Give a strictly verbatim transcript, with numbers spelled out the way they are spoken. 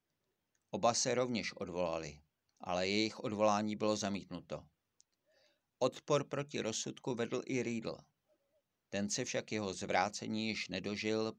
Oba se rovněž odvolali, ale jejich odvolání bylo zamítnuto. Odpor proti rozsudku vedl i Riedl. Ten se však jeho zvrácení již nedožil,